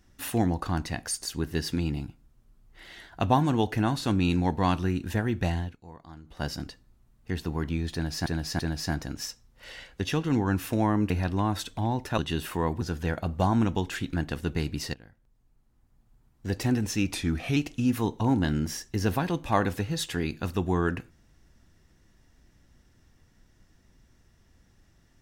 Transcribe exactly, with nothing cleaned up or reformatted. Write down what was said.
formal contexts with this meaning. Abominable can also mean, more broadly, very bad or unpleasant. Here's the word used in a, sen- in a, sen- in a sentence. The children were informed they had lost all intelligence for a of their abominable treatment of the babysitter. The tendency to hate evil omens is a vital part of the history of the word